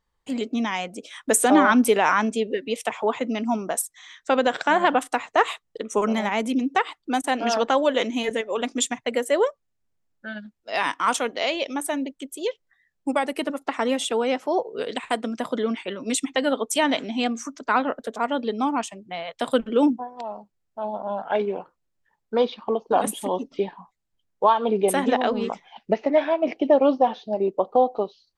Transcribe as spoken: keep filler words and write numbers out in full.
الاتنين عادي، بس أنا اه. عندي لأ، عندي ب بيفتح واحد منهم بس، فبادخّلها اه. بافتح تحت الفرن اه. العادي من تحت، مثلًا مش اه. باطوّل لإن هي زي ما باقول لك مش محتاجة سِوَى، مم. آآ عشر دقايق مثلًا بالكتير، وبعد كده بافتح عليها الشواية فوق لحد ما تاخد لون حلو، مش محتاجة تغطّيها لإن هي المفروض تتعر تتعرّض للنار عشان تاخد لون. اه. اه. اه. أيوه. ماشي خلاص، لأ مش بس كده، هاغطّيها، وأعمل سهلة جنبيهم. أوي. بس أنا هاعمل كده رز عشان البطاطس،